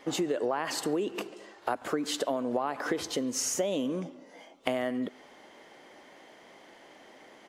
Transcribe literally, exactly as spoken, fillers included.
told you that last week I preached on why Christians sing, and